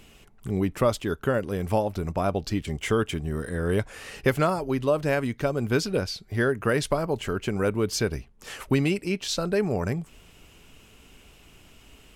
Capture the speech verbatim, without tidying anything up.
We trust you're currently involved in a Bible-teaching church in your area. If not, we'd love to have you come and visit us here at Grace Bible Church in Redwood City. We meet each Sunday morning